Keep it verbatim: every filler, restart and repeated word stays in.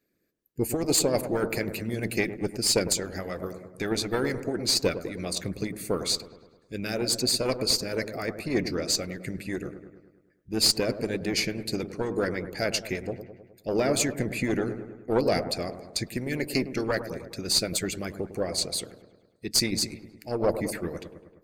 Before the software can communicate with the sensor, however, there is a very important step that you must complete first, and that is to set up a static I P address on your computer. This step, in addition to the programming patch cable, allows your computer or laptop to communicate directly to the sensor's microprocessor. It's easy. I'll walk you through it.